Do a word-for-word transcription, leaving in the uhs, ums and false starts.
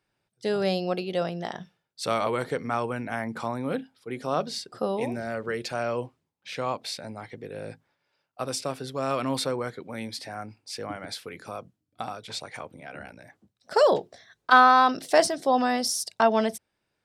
doing, what are you doing there? So I work at Melbourne and Collingwood footy clubs. Cool. In the retail shops and like a bit of other stuff as well. And also work at Williamstown C Y M S Footy Club, uh, just like helping out around there. Cool. Um, first and foremost, I wanted to